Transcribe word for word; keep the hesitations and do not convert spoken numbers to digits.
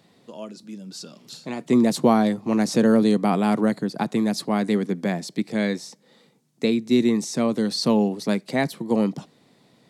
the artists be themselves. And I think that's why, when I said earlier about Loud Records, I think that's why they were the best, because they didn't sell their souls. Like, cats were going